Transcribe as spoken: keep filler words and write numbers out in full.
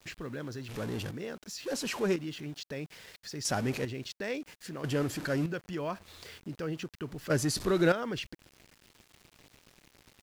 os problemas aí de planejamento, essas correrias que a gente tem, vocês sabem que a gente tem, final de ano fica ainda pior, então a gente optou por fazer esse programa,